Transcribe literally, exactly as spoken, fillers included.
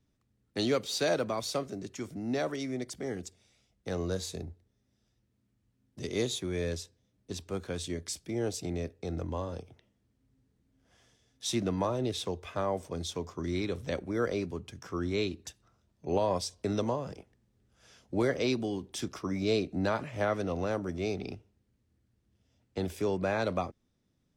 And you're upset about something that you've never even experienced. And listen, the issue is, it's because you're experiencing it in the mind. See, the mind is so powerful and so creative that we're able to create loss in the mind. We're able to create not having a Lamborghini and feel bad about